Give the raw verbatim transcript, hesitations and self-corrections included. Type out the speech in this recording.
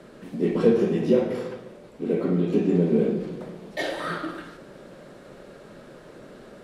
des prêtres et des diacres de la communauté d'Emmanuel.